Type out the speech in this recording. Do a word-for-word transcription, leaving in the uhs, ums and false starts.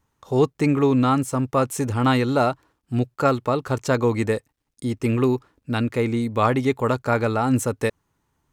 ಹೋದ್ ತಿಂಗ್ಳು ನಾನ್ ಸಂಪಾದ್ಸಿದ್ ಹಣ ಎಲ್ಲ ಮುಕ್ಕಾಲ್ಪಾಲ್ ಖರ್ಚಾಗೋಗಿದೆ. ಈ ತಿಂಗ್ಳು ನನ್ಕೈಲಿ ಬಾಡಿಗೆ ಕೊಡಕ್ಕಾಗಲ್ಲ ಅನ್ಸತ್ತೆ.